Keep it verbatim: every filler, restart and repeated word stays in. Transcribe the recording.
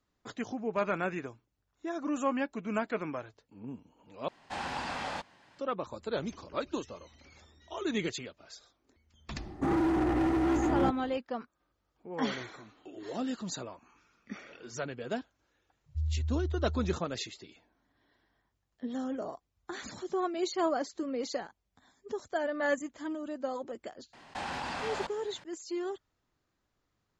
وقتی خوب و بد ندیدم. یک روزام یک کدو نکردم برات. تو را به خاطر همین کارهای دوست دارم. حالا دیگه چی گپ است؟ سلام علیکم. و علیکم. و علیکم سلام. زن بیادر؟ چطوری تو در کنج خانه ششتی؟ لالا از خدا میشه و از تو میشه. دخترم از این تنور داغ بکش. روزگارش بسیار